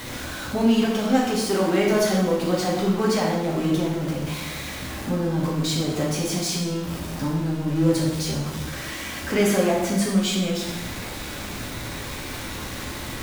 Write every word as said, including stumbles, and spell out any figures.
몸이 이렇게 허약해질수록 왜 더 잘 먹이고 잘 돌보지 않았냐고 얘기하는데 무능하고 무심했던 제 자신이 너무너무 미워졌죠. 그래서 얕은 숨을 쉬며